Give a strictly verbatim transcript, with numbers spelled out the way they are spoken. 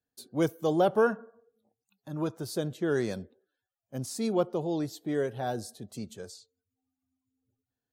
with the leper and with the centurion and see what the Holy Spirit has to teach us.